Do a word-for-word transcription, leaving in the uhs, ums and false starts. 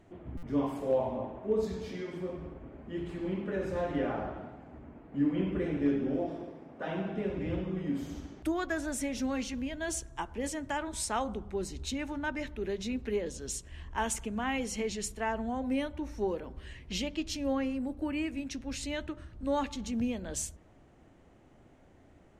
de uma forma positiva e que o empresariado e o empreendedor está entendendo isso. Todas as regiões de Minas apresentaram saldo positivo na abertura de empresas. As que mais registraram aumento foram Jequitinhonha e Mucuri, vinte por cento, norte de Minas,